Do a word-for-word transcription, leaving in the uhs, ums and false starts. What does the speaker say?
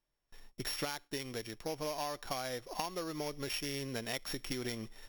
extracting the J Profile archive on the remote machine, then executing